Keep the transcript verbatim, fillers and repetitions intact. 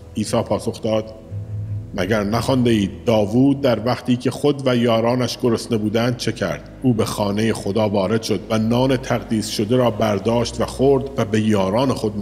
عیسی پاسخ داد: مگر نخوانده اید داوود در وقتی که خود و یارانش گرسنه بودند چه کرد؟ او به خانه خدا وارد شد و نان تقدیس شده را برداشت و خورد و به یاران خود